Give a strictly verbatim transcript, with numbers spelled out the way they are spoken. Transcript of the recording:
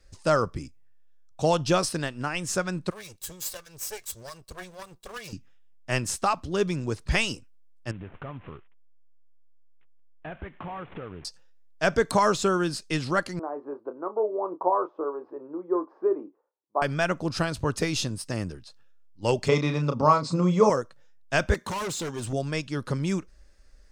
Therapy. Call Justin at nine seven three, two seven six, one three one three and stop living with pain and discomfort. Epic Car Service. Epic Car Service is recognized as the number one car service in New York City by medical transportation standards. Located in the Bronx, New York, Epic Car Service will make your commute